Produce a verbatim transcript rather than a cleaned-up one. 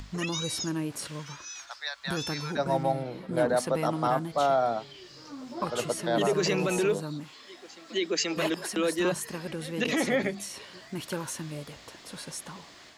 Nemohli jsme najít slova. Byl tak hubený, měl u sebe jenom raneček. Oči se mu zavěly slzami. Já jsem strach dozvědět se víc. Nechtěla jsem vědět, co se stalo.